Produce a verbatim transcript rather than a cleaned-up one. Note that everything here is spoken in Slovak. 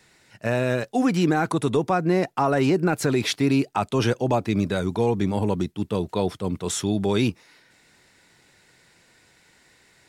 E, uvidíme, ako to dopadne, ale jedna celá štyri a to, že oba týmy dajú gól, by mohlo byť tutovkou v tomto súboji.